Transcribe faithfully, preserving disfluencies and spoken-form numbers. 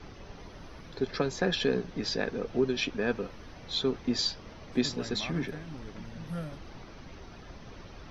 The transaction is at the ownership level, so it's business as usual.